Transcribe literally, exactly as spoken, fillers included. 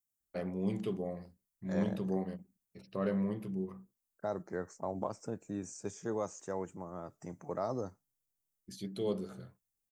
É muito bom. Muito É, bom mesmo. A história é muito boa. cara, pior que falam bastante isso. Você chegou a assistir a última temporada? Assisti todas, cara.